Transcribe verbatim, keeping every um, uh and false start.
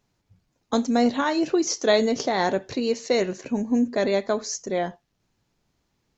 Ond mae rhai rhwystrau yn eu lle ar y prif ffyrdd rhwng Hwngari ac Awstria.